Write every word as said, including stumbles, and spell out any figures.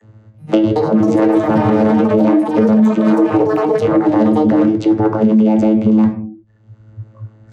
କରି ଦିଆଯାଇଥିଲା।